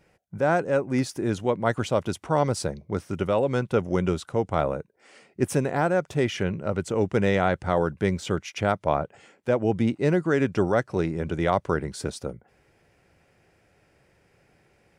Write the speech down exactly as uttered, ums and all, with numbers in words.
That, at least, is what Microsoft is promising with the development of Windows Copilot. It's an adaptation of its OpenAI-powered Bing Search chatbot that will be integrated directly into the operating system.